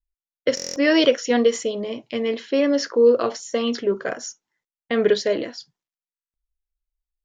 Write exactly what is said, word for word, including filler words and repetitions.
Estudió dirección de cine en el Film School of Saint Lucas, en Bruselas.